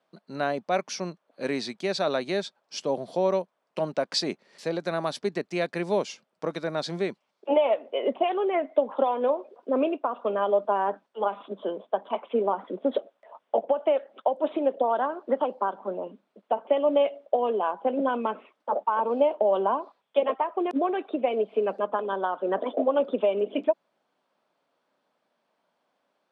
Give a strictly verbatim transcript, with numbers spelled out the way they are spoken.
να υπάρξουν ριζικές αλλαγές στον χώρο των ταξί. Θέλετε να μας πείτε τι ακριβώς πρόκειται να συμβεί? Ναι, θέλουν τον χρόνο να μην υπάρχουν άλλο τα licenses, τα taxi licenses. Οπότε, όπως είναι τώρα, δεν θα υπάρχουν. Τα θέλουν όλα. Θέλουν να μας τα πάρουν όλα και να τα έχουν μόνο η κυβέρνηση να, να τα αναλάβει. Να τα έχει μόνο η κυβέρνηση.